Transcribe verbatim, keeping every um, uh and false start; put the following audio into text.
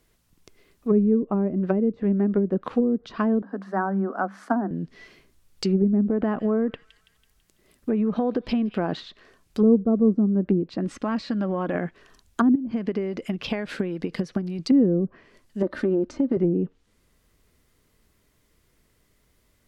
where you are invited to remember the core childhood value of fun. Do you remember that word? Where you hold a paintbrush, blow bubbles on the beach, and splash in the water, uninhibited and carefree, because when you do, the creativity